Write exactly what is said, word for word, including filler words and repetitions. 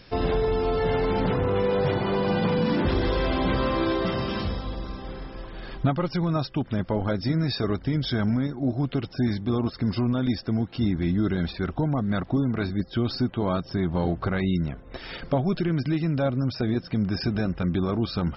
На працягу наступнай паўгадзіны сярод іншага мы у гутарцы з беларускім журналістам у Кіеве Юрыем Сверком абмяркуем развіццё сітуацыі ва Ўкраіне. Пагутарым з легендарным савецкім дысідэнтам беларусам